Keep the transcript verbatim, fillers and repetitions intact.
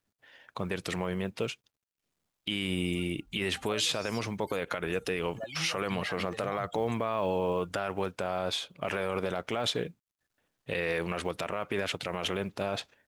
con ciertos movimientos. Y, y después hacemos un poco de cardio, ya te digo, solemos o saltar a la comba o dar vueltas alrededor de la clase, eh, unas vueltas rápidas, otras más lentas,